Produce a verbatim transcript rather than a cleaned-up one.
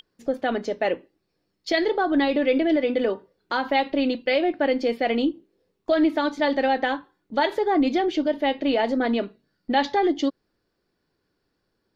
తీసుకొస్తామని చెప్పారు. చంద్రబాబు నాయుడు రెండు వేల రెండులో ఆ ఫ్యాక్టరీని ప్రైవేట్ పరం చేశారని, కొన్ని సంవత్సరాల తర్వాత వరుసగా నిజాం షుగర్ ఫ్యాక్టరీ యాజమాన్యం నష్టాలు చూ